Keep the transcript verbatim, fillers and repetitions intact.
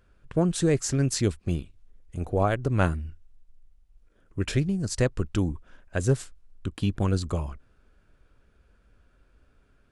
"What wants your excellency of me?" inquired the man, retreating a step or two as if to keep on his guard.